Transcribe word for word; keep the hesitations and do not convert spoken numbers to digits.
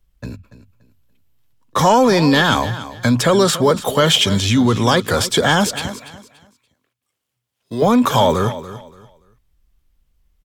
Call in now and tell us what questions you would like us to ask him. One caller